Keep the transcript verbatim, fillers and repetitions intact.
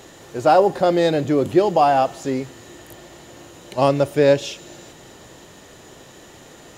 is I will come in and do a gill biopsy on the fish.